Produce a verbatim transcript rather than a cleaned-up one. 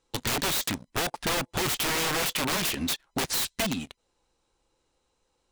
dentist to bulk fill posterior restorations with speed.